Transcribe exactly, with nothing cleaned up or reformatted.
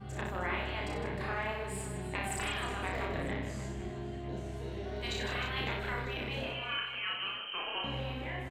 a variety of different kinds that span all spectral business. Did you highlight appropriate behavior?